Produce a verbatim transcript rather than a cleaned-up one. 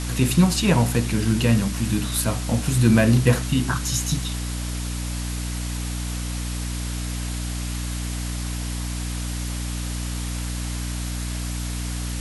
côté financier en fait que je gagne en plus de tout ça, en plus de ma liberté artistique.